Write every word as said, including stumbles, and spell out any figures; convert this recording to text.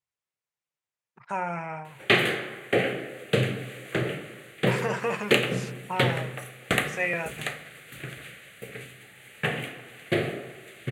हाँ। हाँ, सही बात है।